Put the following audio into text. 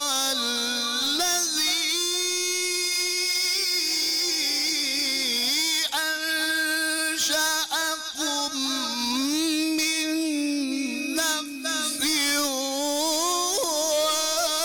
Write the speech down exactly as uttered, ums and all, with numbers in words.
الذي أنشأكم من